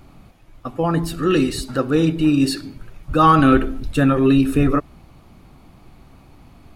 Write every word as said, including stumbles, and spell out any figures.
Upon its release, the Way T's garnered generally favorable reviews.